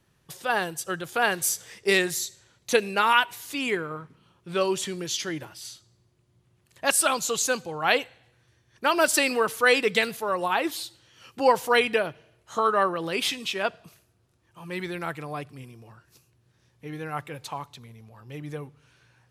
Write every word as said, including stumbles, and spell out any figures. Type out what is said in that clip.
offense or defense is to not fear those who mistreat us. That sounds so simple, right? Now, I'm not saying we're afraid again for our lives, but we're afraid to hurt our relationship. Oh, maybe they're not going to like me anymore. Maybe they're not going to talk to me anymore. Maybe they'll,